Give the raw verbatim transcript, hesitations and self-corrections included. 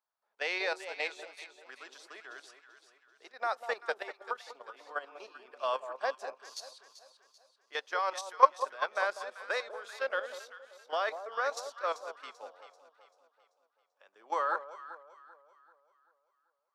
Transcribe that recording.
They, as the nation's religious leaders, they did not think that they personally were in need of repentance. Yet John spoke to them as if they were sinners like the rest of the people. And they were.